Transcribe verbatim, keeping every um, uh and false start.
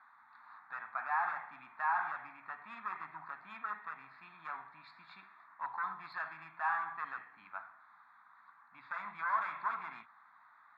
per pagare attività riabilitative ed educative per i figli autistici o con disabilità intellettiva. Difendi ora i tuoi diritti.